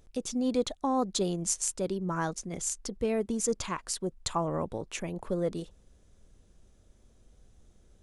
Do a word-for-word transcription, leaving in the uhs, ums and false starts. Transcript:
It needed all Jane's steady mildness to bear these attacks with tolerable tranquility.